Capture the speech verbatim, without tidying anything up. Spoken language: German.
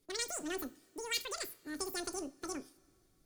Nummer neunzehn. Do you ask forgiveness? Äh, vergeblich gern vergeben. Vergebung.